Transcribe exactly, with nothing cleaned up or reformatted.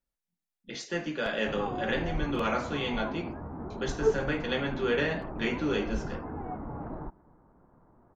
Estetika edo errendimendu arrazoiengatik, beste zenbait elementu ere gehitu daitezke.